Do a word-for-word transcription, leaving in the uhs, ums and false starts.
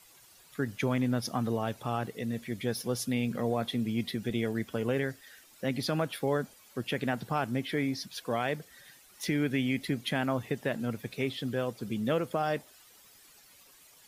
for joining us on the live pod. And if you're just listening or watching the YouTube video replay later, thank you so much for, for checking out the pod. Make sure you subscribe to the YouTube channel, hit that notification bell to be notified